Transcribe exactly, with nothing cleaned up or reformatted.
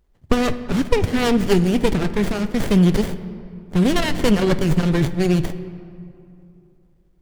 But oftentimes you leave the doctor's office and you just don't even actually know what these numbers really